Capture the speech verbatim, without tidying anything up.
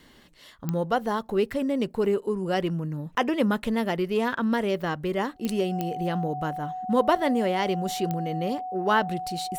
Mombatha kũĩkaine nĩ kũrĩ ũrugarĩ mũno. Andũ nĩ makenaga rĩrĩa marethambĩra iria-inĩ rĩa Mombatha. Mombatha nĩyo yarĩ mũciĩ mũnene wa British